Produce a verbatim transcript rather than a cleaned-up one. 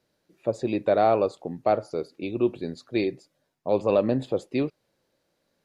Facilitarà a les comparses i grups inscrits els elements festius.